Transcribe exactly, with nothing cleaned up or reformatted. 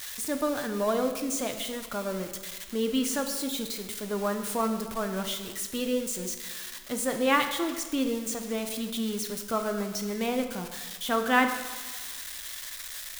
A reasonable and loyal conception of government may be substituted for the one formed upon Russian experiences, is that the actual experience of refugees with government in America shall gradually